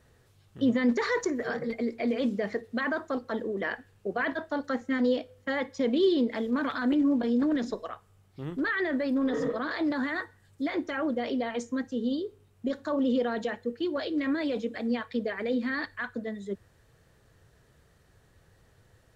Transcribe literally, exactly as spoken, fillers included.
إذا انتهت العدة بعد الطلقة الأولى وبعد الطلقة الثانية فتبين المرأة منه بينونة صغرى. معنى البينونة صغرى أنها لن تعود إلى عصمته بقوله راجعتك، وإنما يجب أن يعقد عليها عقدا زوجيا.